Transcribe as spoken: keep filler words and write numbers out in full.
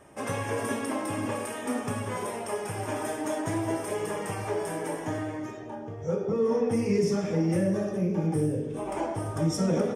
حبهم يصح يا غيبة يصح